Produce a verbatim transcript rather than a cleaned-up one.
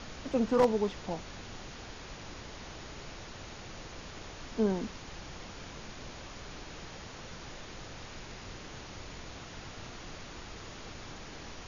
좀 들어보고 싶어. 응.